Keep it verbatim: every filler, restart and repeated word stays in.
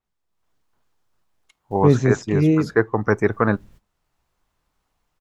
O es Pues que es si después que que competir con el...